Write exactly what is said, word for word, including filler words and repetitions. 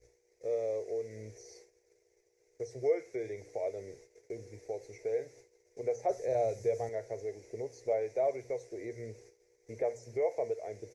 äh, und das Worldbuilding vor allem irgendwie vorzustellen. Und das hat er, der Mangaka, sehr gut genutzt, weil dadurch, dass du eben die ganzen Dörfer mit einbeziehst,